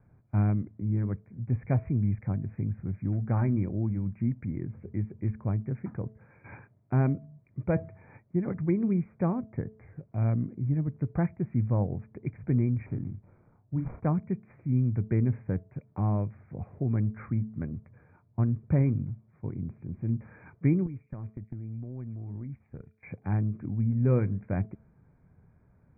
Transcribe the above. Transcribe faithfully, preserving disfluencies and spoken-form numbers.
um, you know, what, discussing these kind of things with your gynae or your G P is, is, is quite difficult. Um, but, you know, when we started, um, you know, the practice evolved exponentially. We started seeing the benefit of hormone treatment on pain, for instance. And then we started doing more and more research, and we learned that